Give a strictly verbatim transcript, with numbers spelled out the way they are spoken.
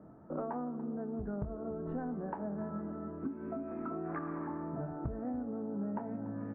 없는 거잖아. 너 때문에